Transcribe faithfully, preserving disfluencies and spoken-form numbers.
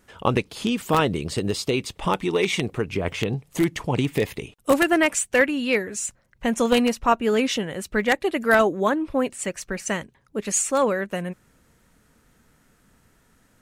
on the key findings in the state's population projection through twenty fifty. Over the next thirty years, Pennsylvania's population is projected to grow one point six percent, which is slower than in